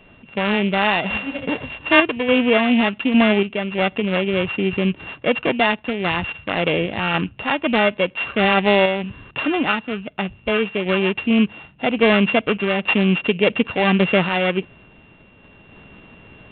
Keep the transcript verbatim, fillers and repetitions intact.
flying by. It's hard to believe we only have two more weekends left in the regular season. Let's go back to last Friday. Um, talk about the travel coming off of a Thursday where your team had to go in separate directions to get to Columbus, Ohio.